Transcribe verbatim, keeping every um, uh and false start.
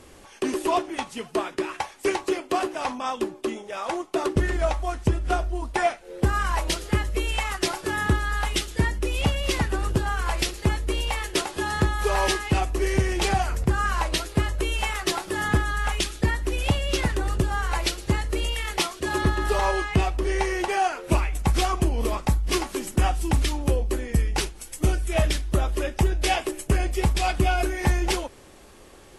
E sobe devagar, se te bata maluquinha, um tapinha eu vou te dar porque dói, um tapinha não dói, um tapinha não dói, um tapinha não dói. Só um tapinha. Dói, um tapinha não dói, um tapinha não dói, um tapinha não dói. Só um tapinha. Vai, glamour, cruza os braços no ombrinho, lance ele pra frente e desce, vem devagarinho.